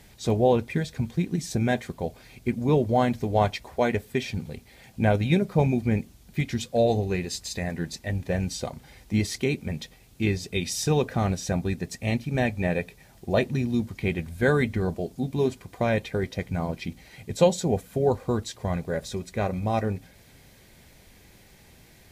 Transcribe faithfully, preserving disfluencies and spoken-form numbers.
So while it appears completely symmetrical, it will wind the watch quite efficiently. Now the Unico movement features all the latest standards and then some. The escapement is a silicon assembly that's anti-magnetic, lightly lubricated, very durable, Hublot's proprietary technology. It's also a four hertz chronograph, so it's got a modern